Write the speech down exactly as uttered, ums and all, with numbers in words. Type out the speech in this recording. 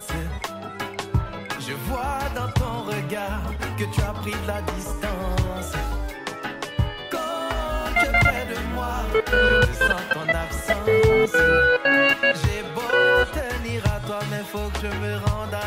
Je vois dans ton regard que tu as pris de la distance. Quand tu es près de moi, je ressens ton absence. J'ai beau tenir à toi, mais faut que je me rende à